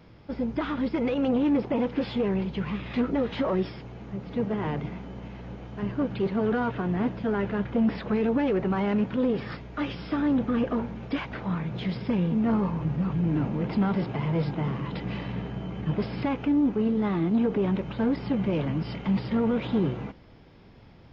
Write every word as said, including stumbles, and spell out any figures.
Thousand dollars and naming him as beneficiary. Did you have to? No choice. That's too bad. I hoped he'd hold off on that till I got things squared away with the Miami police. I signed my own death warrant, you say? No, no, no. It's not as bad as that. Now, the second we land, you'll be under close surveillance, and so will he.